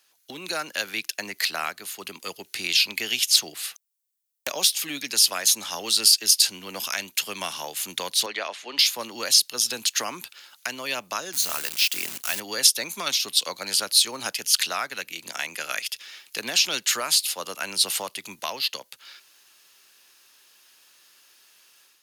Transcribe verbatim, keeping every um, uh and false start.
Ungarn erwägt eine Klage vor dem Europäischen Gerichtshof. Der Ostflügel des Weißen Hauses ist nur noch ein Trümmerhaufen. Dort soll ja auf Wunsch von U S-Präsident Trump ein neuer Ballsaal entstehen. Eine U S-Denkmalschutzorganisation hat jetzt Klage dagegen eingereicht. Der National Trust fordert einen sofortigen Baustopp.